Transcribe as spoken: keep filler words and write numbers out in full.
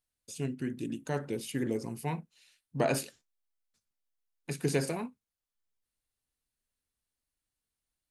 un peu délicate sur les enfants. Bah, est-ce, est-ce que c'est ça?